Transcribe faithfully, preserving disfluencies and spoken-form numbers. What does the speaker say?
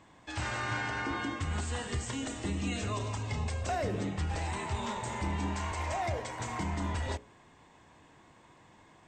No sé decir te quiero. Hey.